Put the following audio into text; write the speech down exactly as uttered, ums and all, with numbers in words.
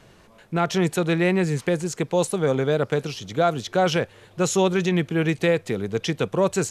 Načelnica odeljenja za inspekcijske poslove Olivera Petrušić-Gavrić kaže da su određeni prioriteti, ali da čitav proces